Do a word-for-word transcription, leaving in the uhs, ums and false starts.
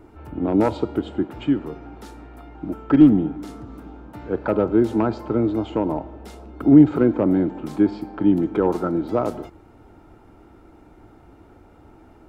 Na nossa perspectiva, o crime é cada vez mais transnacional. O enfrentamento desse crime que é organizado